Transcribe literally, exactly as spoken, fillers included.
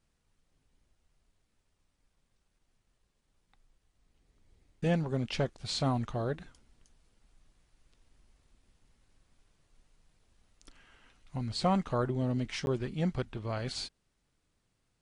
Then we're going to check the sound card. On the sound card, we want to make sure the input device